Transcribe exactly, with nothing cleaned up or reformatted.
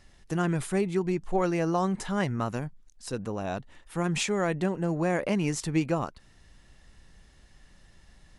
"Then I'm afraid you'll be poorly a long time, mother," said the lad, "for I'm sure I don't know where any is to be got."